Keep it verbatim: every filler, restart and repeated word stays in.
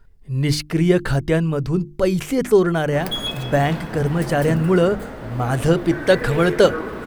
निष्क्रिय खात्यांमधून पैसे चोरणाऱ्या बँक कर्मचाऱ्यांमुळं माझं पित्त खवळतं.